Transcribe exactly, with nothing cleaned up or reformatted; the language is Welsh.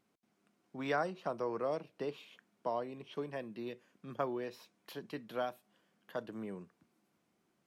Wyau, lladdowror, dull, boen, llwynhendy, mhywys, tydrath, cadmiwn.